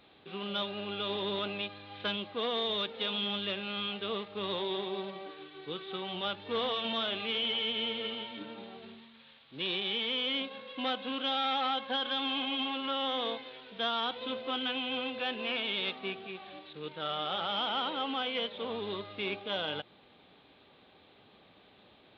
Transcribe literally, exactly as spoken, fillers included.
రుణములోని సంకోచములెందుకో కుసుమ కోమలి నీ మధురాధరములో దాచుకొనంగ నేటికి సుధామయ సూక్తి కళ